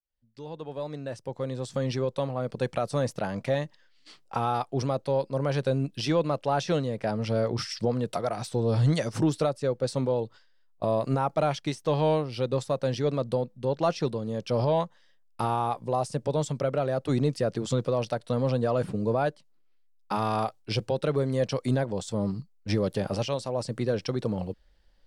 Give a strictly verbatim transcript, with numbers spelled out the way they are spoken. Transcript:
dlhodobo veľmi nespokojný so svojím životom, hlavne po tej pracovnej stránke. A už ma to, normálne, že ten život ma tlačil niekam, že už vo mne tak rástol hnev, frustrácia, úplne som bol uh, na prášky z toho, že doslova ten život ma do, dotlačil do niečoho a vlastne potom som prebral ja tú iniciatívu, som si povedal, že takto nemôžem ďalej fungovať a že potrebujem niečo inak vo svojom živote. A začal som sa vlastne pýtať, že čo by to mohlo.